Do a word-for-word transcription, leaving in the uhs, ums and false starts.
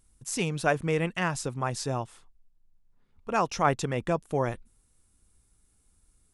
It seems I've made an ass of myself, but I'll try to make up for it.